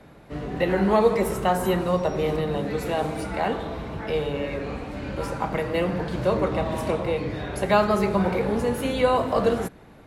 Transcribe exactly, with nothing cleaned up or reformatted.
De lo nuevo que se está haciendo también en la industria musical, eh, pues aprender un poquito, porque antes creo que sacabas más bien como que un sencillo, otros